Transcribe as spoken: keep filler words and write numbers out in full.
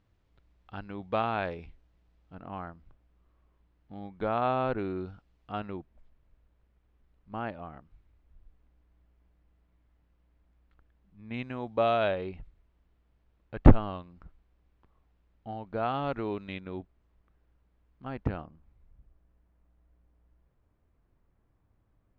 Anubai, an arm. Ugaru, anup, my arm. Ninubai, a tongue. Ugaru ninup, my tongue.